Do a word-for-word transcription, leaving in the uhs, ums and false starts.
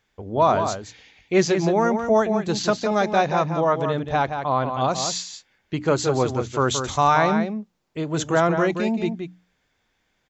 was. Is it more important? Does something like that have more of an impact on us because it was the first time it was groundbreaking?